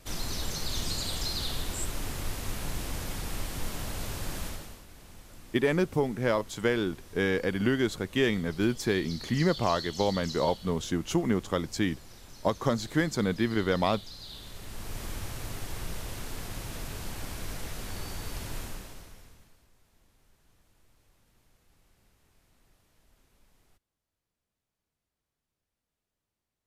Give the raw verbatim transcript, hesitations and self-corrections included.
Et andet punkt herop til valget øh, er det lykkedes regeringen at vedtage en klimapakke, hvor man vil opnå C O to neutralitet, og konsekvenserne det vil være meget.